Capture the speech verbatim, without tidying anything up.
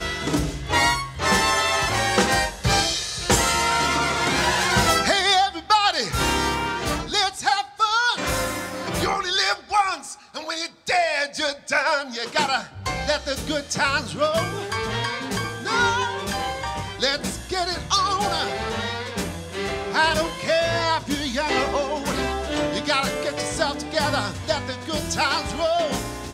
You gotta let the good times roll. No, let's get it on. I don't care if you're young or old. You gotta get yourself together, let the good times roll.